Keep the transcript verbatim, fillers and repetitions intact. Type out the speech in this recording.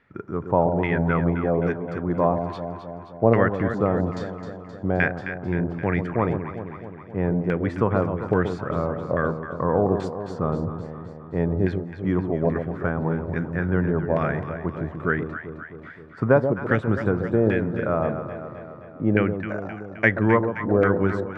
They'll follow me and know me yell that we lost one of our two sons, Matt, in twenty twenty. And uh, we still have, of course, uh, our, our oldest son and his beautiful, wonderful family, and, and they're nearby, which is great. So that's what Christmas has been. Uh, you know, I grew up where it was